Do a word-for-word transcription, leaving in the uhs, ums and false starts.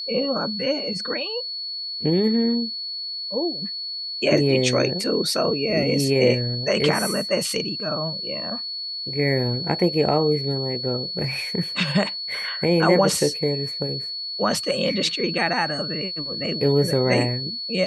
Ew, I bet it's green. Mm-hmm. Oh, yeah, it's Yeah. Detroit too. So yeah, it's it. Yeah. They kind of let It's that city go. Yeah. girl. I think it always been let go. They ain't I never took once care of this place. once the industry got out of it, it was- they It was a they ride. yeah.